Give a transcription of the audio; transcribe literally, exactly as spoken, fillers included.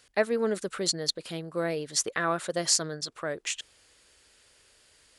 Every one of the prisoners became grave as the hour for their summons approached.